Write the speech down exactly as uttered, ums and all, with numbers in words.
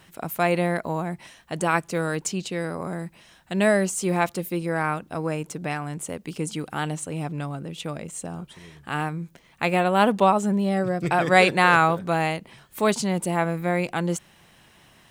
a fighter or a doctor or a teacher or a nurse, you have to figure out a way to balance it because you honestly have no other choice. So um, I got a lot of balls in the air uh, right now, but fortunate to have a very understanding